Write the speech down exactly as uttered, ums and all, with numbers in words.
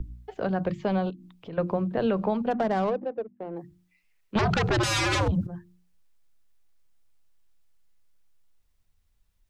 o la persona que lo compra, lo compra para otra persona, nunca para ella misma.